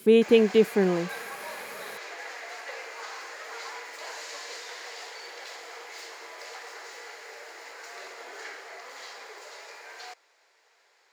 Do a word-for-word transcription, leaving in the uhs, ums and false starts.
We think differently.